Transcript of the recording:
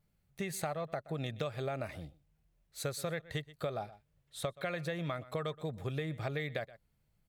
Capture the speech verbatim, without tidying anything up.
ରାତି ସାର ତାକୁ ନିଦ ହେଲା ନାହିଁ, ଶେଷରେ ଠିକ୍ କଲା, ସକାଳେ ଯାଇ ମାଙ୍କଡ଼କୁ ଭୁଲେଇ ଭାଲେଇ ଡାକି